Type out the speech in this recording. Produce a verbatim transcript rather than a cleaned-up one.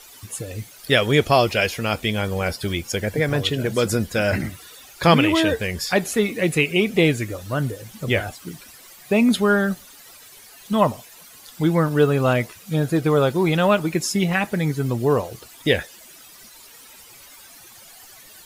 I'd say. Yeah, we apologize for not being on the last two weeks. Like I think I, I mentioned, it wasn't a combination we were, of things. I'd say I'd say eight days ago, Monday of yeah. last week, things were normal. We weren't really like, you know, they were like, oh, you know what? We could see happenings in the world. Yeah.